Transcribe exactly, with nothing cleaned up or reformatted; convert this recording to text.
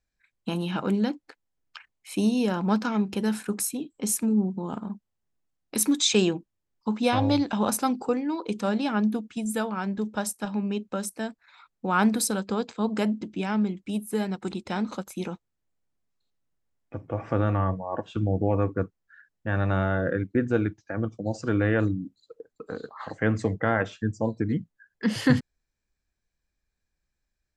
يعني هقولك، في مطعم كده في روكسي اسمه اسمه تشيو. هو اه. بيعمل هو اصلا كله ايطالي، عنده بيتزا وعنده باستا، هوم ميد باستا، وعنده سلطات. فهو بجد بيعمل بيتزا نابوليتان خطيرة. طب تحفة، ده انا ما اعرفش الموضوع ده بجد. يعني انا البيتزا اللي بتتعمل في مصر اللي هي ال- حرفيا سمكها عشرين سم دي.